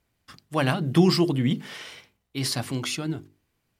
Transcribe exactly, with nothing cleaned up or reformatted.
voilà, d'aujourd'hui. Et ça fonctionne